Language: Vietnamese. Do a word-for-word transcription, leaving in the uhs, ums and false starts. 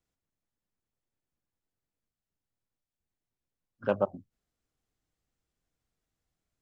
Dạ vâng.